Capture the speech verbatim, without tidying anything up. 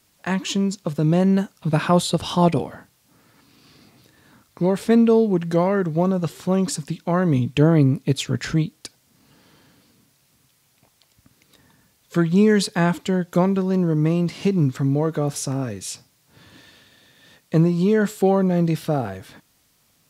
actions of the men of the house of Hador. Glorfindel would guard one of the flanks of the army during its retreat. For years after, Gondolin remained hidden from Morgoth's eyes. In the year four ninety-five,